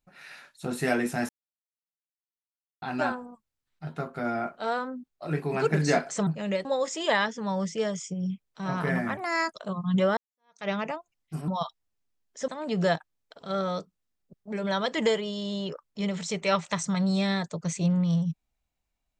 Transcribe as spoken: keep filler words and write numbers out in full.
sosialisasi anak Nah, atau ke em, lingkungan gue kerja? sem- yang udah semua usia, semua usia sih. Ah, Oke. anak-anak, orang dewasa, kadang-kadang Hmm. mau sekarang juga eh, belum lama tuh dari University of Tasmania tuh ke sini.